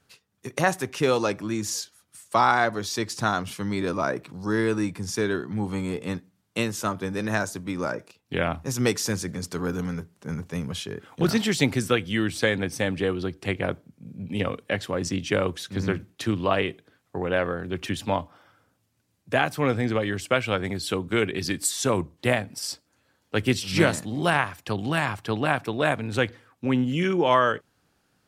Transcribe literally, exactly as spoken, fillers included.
it has to kill like at least five or six times for me to like really consider moving it in in something. Then it has to be like, yeah, it has to make sense against the rhythm and the, and the theme of shit. Well, it's interesting because like you were saying that Sam J was like take out, you know, X Y Z jokes because mm-hmm. they're too light or whatever, they're too small. That's one of the things about your special I think is so good is it's so dense. Like it's just Man. laugh to laugh to laugh to laugh. And it's like when you are